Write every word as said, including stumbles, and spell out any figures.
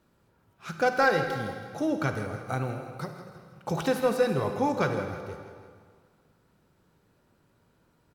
博多駅高架ではあの国鉄の線路は高架ではなくて